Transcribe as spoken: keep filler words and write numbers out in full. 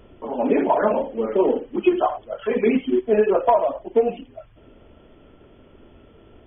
我没保证我我说我不去找去，所以媒体对这个报道不公平的。